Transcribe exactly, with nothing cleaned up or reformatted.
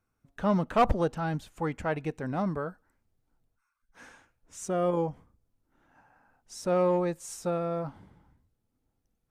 come a couple of times before you try to get their number. So, so it's uh,